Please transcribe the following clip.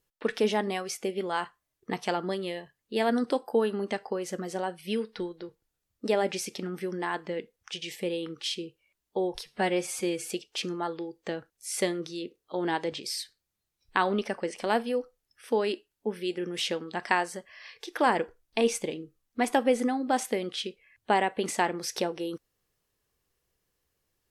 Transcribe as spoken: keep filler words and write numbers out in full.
porque Janel esteve lá, naquela manhã, e ela não tocou em muita coisa, mas ela viu tudo. E ela disse que não viu nada de diferente, ou que parecesse que tinha uma luta, sangue ou nada disso. A única coisa que ela viu foi o vidro no chão da casa, que, claro, é estranho, mas talvez não o bastante para pensarmos que alguém